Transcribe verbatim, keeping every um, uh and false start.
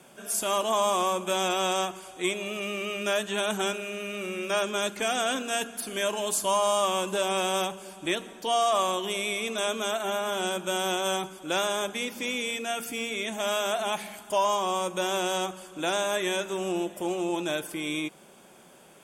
سرابا إن جهنم كانت مرصادا للطاغين مآبا لابثين فيها أحقابا لا يذوقون فيها